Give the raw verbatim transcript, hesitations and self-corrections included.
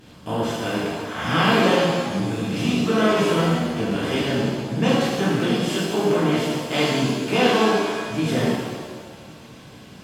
Als wij Haydn muziek beluisteren, te beginnen met de Britse componist Eddie Carroll, die zei: